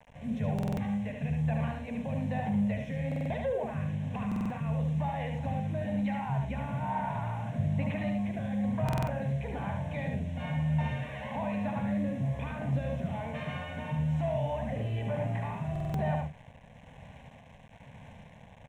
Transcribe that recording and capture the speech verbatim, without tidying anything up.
Joe ist der dritte Mann im Bunde, der schöne Mann. Packt aus bei Scotland Yard, ja. Die Knickknack Brothers knacken heute einen Panzerschrank. So eben kam der